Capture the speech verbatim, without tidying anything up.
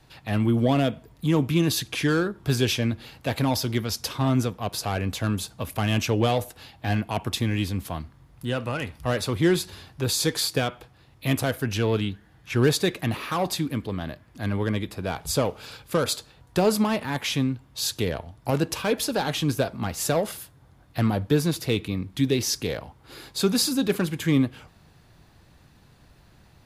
And we want to, you know, be in a secure position that can also give us tons of upside in terms of financial wealth and opportunities and fun. Yeah, buddy. All right, so here's the six-step anti-fragility heuristic and how to implement it. And we're going to get to that. So first, does my action scale? Are the types of actions that myself and my business taking, do they scale? So this is the difference between